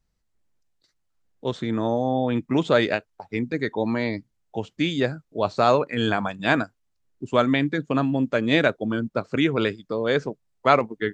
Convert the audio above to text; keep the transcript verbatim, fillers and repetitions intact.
O si no, incluso hay a- a gente que come costillas o asado en la mañana. Usualmente en zonas montañeras comen frijoles y todo eso. Claro, porque